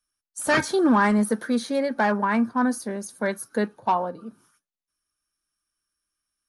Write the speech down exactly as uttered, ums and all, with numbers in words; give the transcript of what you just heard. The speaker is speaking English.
Sartene wine is appreciated by wine connoisseurs for its good quality.